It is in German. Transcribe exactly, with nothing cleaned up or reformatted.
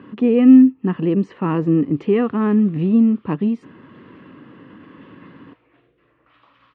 gehen nach Lebensphasen in Teheran, Wien, Paris.